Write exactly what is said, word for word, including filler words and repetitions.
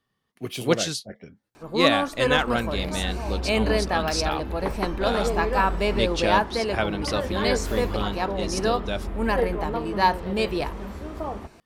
Which is what Which I is, expected. Yeah, and that run game, man, looks en renta variable, por ejemplo, destaca B B V A Telecomunicaciones, Pepe, que ha obtenido una rentabilidad media